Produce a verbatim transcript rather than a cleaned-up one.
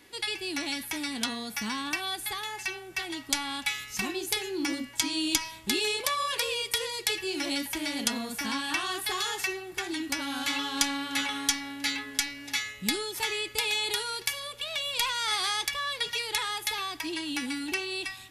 그기디 회세로 사사신가니까 삼이센 묻지 이 머리 그기디 회세로 사사신가니까 유사리 때로